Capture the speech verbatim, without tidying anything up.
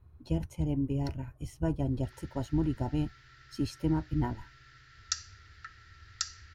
jartzearen beharra ezbaian jartzeko asmorik gabe, sistema penala.